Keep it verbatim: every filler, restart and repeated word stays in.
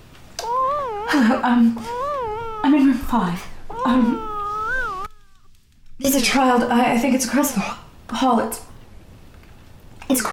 Hello, um, I'm in room five. Um, it's a child. I, I think it's across the hall. It's, it's